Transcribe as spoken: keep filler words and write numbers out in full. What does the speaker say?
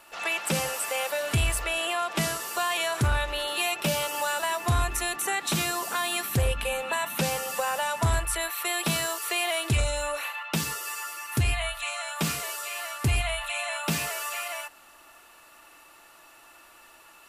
Pretense never leaves me. You're blue, but you harm me again. While I want to touch you, are you faking, my friend? While I want to feel you, feeling you, feeling you, feeling you.